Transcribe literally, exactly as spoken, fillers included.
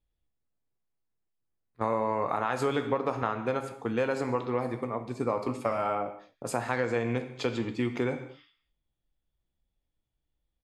اه انا عايز اقول لك برضه احنا عندنا في الكليه لازم برضه الواحد يكون ابديتد على طول، ف مثلا حاجه زي النت، شات جي بي تي وكده.